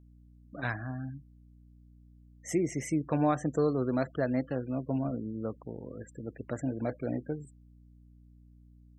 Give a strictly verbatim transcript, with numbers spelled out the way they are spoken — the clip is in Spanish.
Ajá. Sí, sí, sí, cómo hacen todos los demás planetas, ¿no? Cómo lo, co- este, lo que pasa en los demás planetas